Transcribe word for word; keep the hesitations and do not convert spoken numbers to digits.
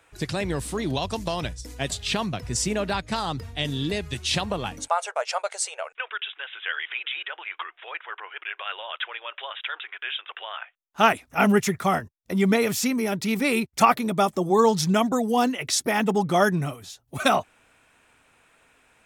to claim your free welcome bonus. That's chumba casino dot com and live the Chumba life. Sponsored by Chumba Casino. No purchase necessary. V G W Group. Void where prohibited by law. twenty-one plus. Terms and conditions apply. Hi, I'm Richard Karn, and you may have seen me on T V talking about the world's number one expandable garden hose. Well,